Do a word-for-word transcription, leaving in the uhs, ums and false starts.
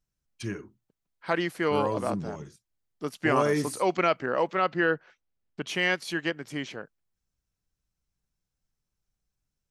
Two. How do you feel Girls about that? Boys. Let's be boys. honest. Let's open up here. Open up here. The chance you're getting a t-shirt.